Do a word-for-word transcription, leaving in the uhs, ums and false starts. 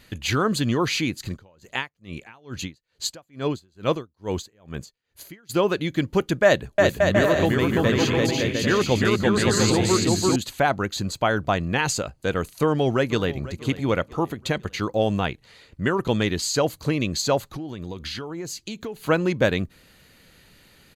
The germs in your sheets can cause acne, allergies, stuffy noses, and other gross ailments. Fears, though, that you can put to bed with Miracle-Made silver-infused fabrics inspired by NASA that are thermoregulating to keep you at a perfect temperature all night. Miracle-Made is self-cleaning, self-cooling, luxurious, eco-friendly bedding